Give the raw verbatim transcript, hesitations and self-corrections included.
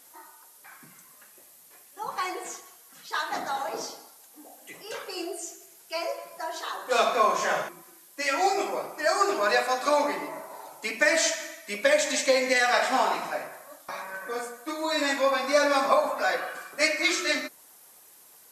Noch eins. Schaut mal, da ist. Ich bin's. Gell? Da schaut. Ja, da schau. Der Unruhe, der Unruhe, der vertrage ich nicht. Die Pest, die Pest ist gegen die Erkrankheit. Was tue ich denn, wo wenn der nur am Hof bleibt? Das ist dem